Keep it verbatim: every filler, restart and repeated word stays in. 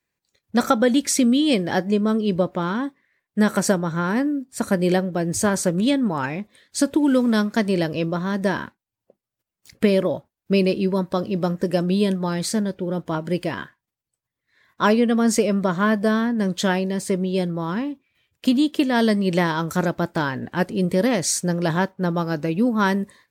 Nakabalik si Min at limang iba pa na kasamahan sa kanilang bansa sa Myanmar sa tulong ng kanilang embahada. Pero may naiwang pang ibang taga-Myanmar sa naturang pabrika. Ayon naman sa embahada ng China sa Myanmar, kinikilala nila ang karapatan at interes ng lahat ng mga dayuhan